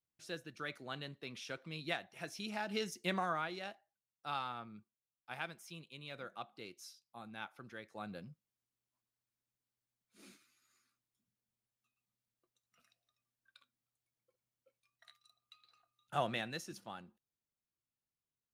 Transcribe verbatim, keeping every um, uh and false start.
says the Drake London thing shook me. Yeah. Has he had his M R I yet? Um, I haven't seen any other updates on that from Drake London. Oh man, this is fun.